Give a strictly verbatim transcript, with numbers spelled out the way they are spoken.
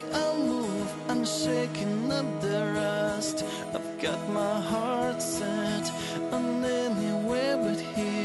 I'll move, I'm shaking up the rust. I've got my heart set on anywhere but here.